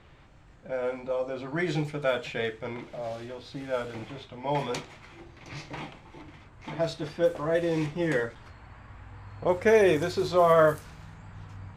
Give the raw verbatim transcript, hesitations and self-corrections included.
And uh, there's a reason for that shape, and uh, you'll see that in just a moment. It has to fit right in here. Okay, this is our